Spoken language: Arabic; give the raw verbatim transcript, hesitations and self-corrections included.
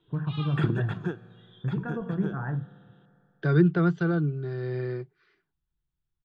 تكون حافظها كلها. ففي كذا طريقة عادي. طب انت مثلا آه،